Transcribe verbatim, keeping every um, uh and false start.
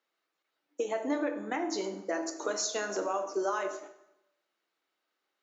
He had never imagined that questions about life